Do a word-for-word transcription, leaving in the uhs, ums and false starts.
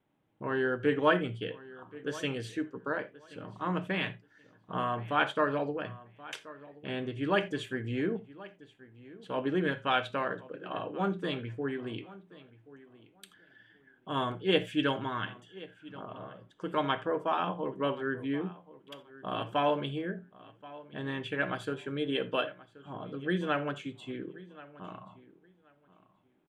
or you're a big lighting kid. This thing is super bright, so I'm a fan. Um, five stars all the way. And if you like this review, so I'll be leaving it five stars, but uh, one thing before you leave, um, if you don't mind, uh, click on my profile or above the review, uh, follow me here, and then check out my social media. But uh, the reason I want you to uh,